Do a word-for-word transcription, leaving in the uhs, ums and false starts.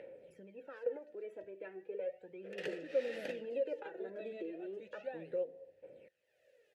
di farlo, oppure se avete anche letto dei libri simili che parlano di temi appunto